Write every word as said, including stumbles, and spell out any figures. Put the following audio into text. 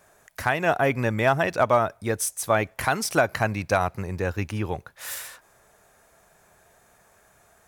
Keine eigene Mehrheit, aber jetzt zwei Kanzlerkandidaten in der Regierung.